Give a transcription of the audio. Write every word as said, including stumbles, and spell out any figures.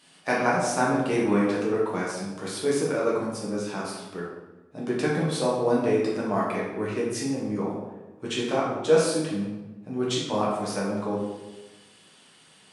At last Simon gave way to the request in the persuasive eloquence of his housekeeper, and betook himself one day to the market, where he had seen a mule, which he thought would just suit him, and which he bought for seven gold.